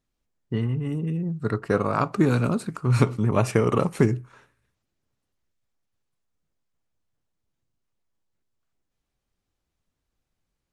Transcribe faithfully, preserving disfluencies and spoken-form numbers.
Eh, pero qué rápido, ¿no? Se co- demasiado rápido.